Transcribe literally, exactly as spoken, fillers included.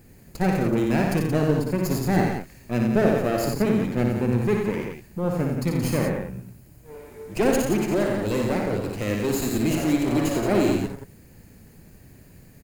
Taika reenacted Melbourne's Prince's Hand, and both are supremely confident of victory. More from Tim Sheridan. Just which one will end up on the canvas is a mystery to which to wade.